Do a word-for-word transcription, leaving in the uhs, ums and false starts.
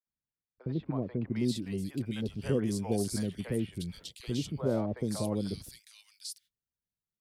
So listen, I think immediately isn't necessarily involved in education. So this is where I think our understanding